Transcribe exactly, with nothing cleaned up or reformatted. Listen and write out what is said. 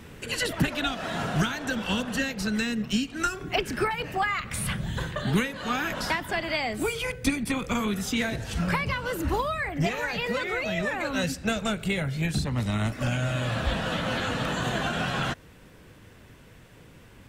You're just picking up random objects and then eating them? It's grape wax. Grape wax? That's what it is. What are you doing to... Oh, see, I... Craig, I was bored. They yeah, were in clearly. the green room. Look at this. No, look, here. Here's some of that. Uh...